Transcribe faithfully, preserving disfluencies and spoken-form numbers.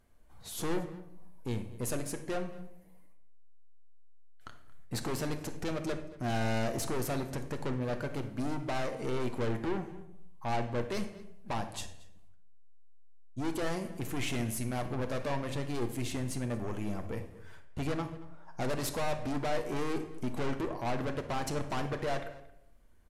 सो ए, ऐसा लिख सकते हैं हम, इसको ऐसा लिख सकते हैं, मतलब आ, इसको ऐसा लिख सकते हैं कुल मिलाकर के B bye A equal to आठ बटे पांच। ये क्या है, इफिशियंसी। मैं आपको बताता हूं हमेशा कि इफिशियंसी मैंने बोली यहाँ पे, ठीक है ना। अगर इसको आप B bye A equal to आठ बटे पांच, अगर पांच बटे आठ